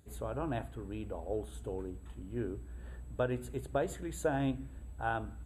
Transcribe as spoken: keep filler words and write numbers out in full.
So I don't have to read the whole story to you, but it's it's basically saying um,